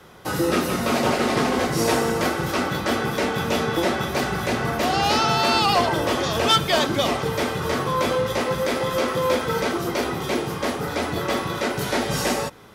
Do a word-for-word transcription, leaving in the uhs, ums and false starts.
Oh, look at God.